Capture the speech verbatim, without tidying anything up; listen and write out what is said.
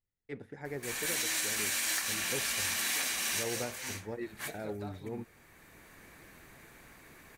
يبقى في حاجة زي كده، بس يعني القصة جو بقى السرفايف بقى الفكرة بتاعته والزوم.